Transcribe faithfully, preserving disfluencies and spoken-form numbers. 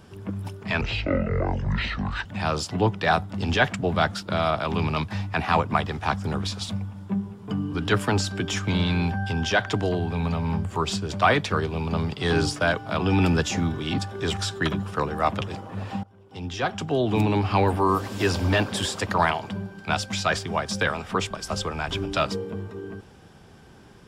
And so my research has looked at injectable uh, aluminum and how it might impact the nervous system. The difference between injectable aluminum versus dietary aluminum is that aluminum that you eat is excreted fairly rapidly. Injectable aluminum, however, is meant to stick around, and that's precisely why it's there in the first place. That's what an adjuvant does.